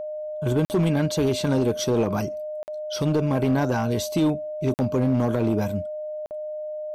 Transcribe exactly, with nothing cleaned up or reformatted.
Els vents dominants segueixen la direcció de la vall, són de marinada a l'estiu i de component nord a l'hivern.